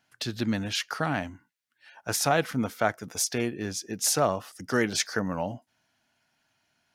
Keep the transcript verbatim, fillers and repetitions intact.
to diminish crime. Aside from the fact that the state is itself the greatest criminal,